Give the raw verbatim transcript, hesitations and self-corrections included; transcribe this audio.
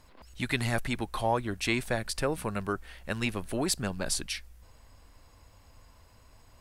You can have people call your J FAX telephone number and leave a voicemail message.